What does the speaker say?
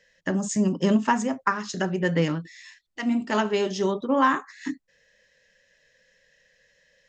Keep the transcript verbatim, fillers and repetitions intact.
Então, assim, eu não fazia parte da vida dela. Até mesmo porque ela veio de outro lar,